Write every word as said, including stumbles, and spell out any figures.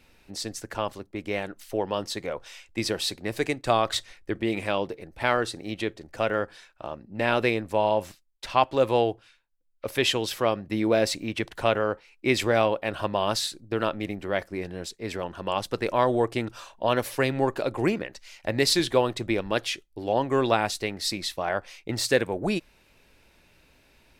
since the conflict began four months ago. These are significant talks. They're being held in Paris, in Egypt, in Qatar. Um, now they involve top-level officials from the U S, Egypt, Qatar, Israel, and Hamas. They're not meeting directly in Israel and Hamas, but they are working on a framework agreement. And this is going to be a much longer-lasting ceasefire. Instead of a week,